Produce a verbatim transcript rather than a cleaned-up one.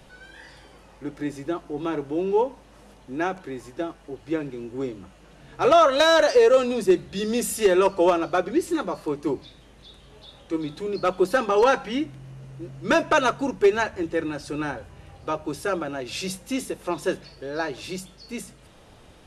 le président Omar Bongo na président Obiang Nguema. Alors leur héros nous est bimisi eloko wana ba bimisi na ba photo. Tomituni bakosamba wapi même pas la cour pénale internationale bakosamba na justice française, la justice